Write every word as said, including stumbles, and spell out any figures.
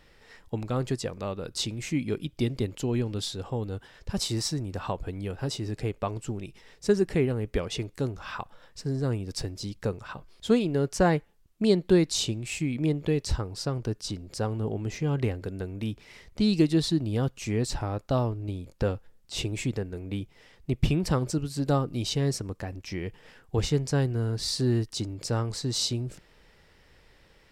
我们刚刚就讲到的情绪有一点点作用的时候呢，它其实是你的好朋友，它其实可以帮助你，甚至可以让你表现更好，甚至让你的成绩更好。所以呢，在面对情绪，面对场上的紧张呢，我们需要两个能力。第一个就是你要觉察到你的情绪的能力，你平常知不知道你现在什么感觉？我现在呢是紧张，是兴奋，